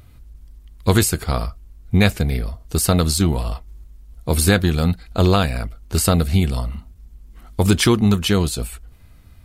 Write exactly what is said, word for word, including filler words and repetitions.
Of Issachar, Nathaniel, the son of Zuar. Of Zebulun, Eliab, the son of Helon. Of the children of Joseph,